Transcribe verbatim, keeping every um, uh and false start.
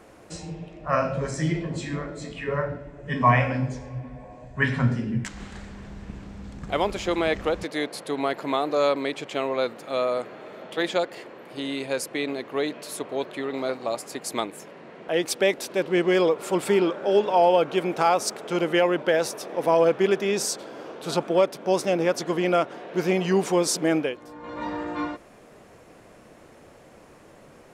uh, to a safe and secure environment will continue. I want to show my gratitude to my commander, Major General uh, Treshak. He has been a great support during my last six months. I expect that we will fulfill all our given tasks to the very best of our abilities to support Bosnia and Herzegovina within EUFOR's mandate.